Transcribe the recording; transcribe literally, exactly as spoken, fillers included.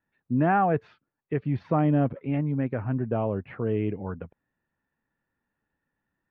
Now it's if you sign up and you make a one hundred dollar trade or deposit.